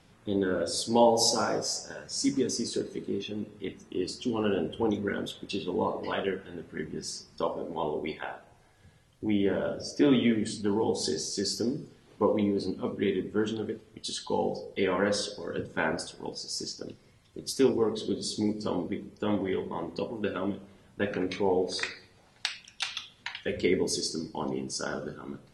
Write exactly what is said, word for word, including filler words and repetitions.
In a small size uh, C P S C certification, it is two hundred twenty grams, which is a lot lighter than the previous top-end model we had. We uh, still use the roll-assist system, but we use an upgraded version of it, which is called A R S, or Advanced Roll-Assist System. It still works with a smooth thumb, thumb wheel on top of the helmet that controls a cable system on the inside of the helmet.